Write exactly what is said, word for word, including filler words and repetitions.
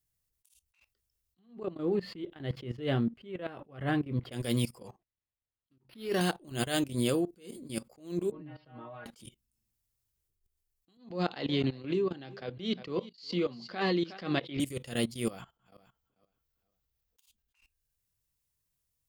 Mbwa mweusi anachezea mpira wa rangi mchanganyiko. Mpira una rangi nyeupe, nyekundu na samawati. Mbwa aliyenunuliwa na Kabito sio mkali kama ilivyotarajiwa.